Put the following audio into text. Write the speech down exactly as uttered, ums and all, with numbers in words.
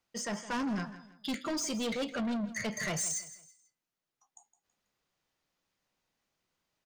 de sa femme qu'il considérait comme une traîtresse.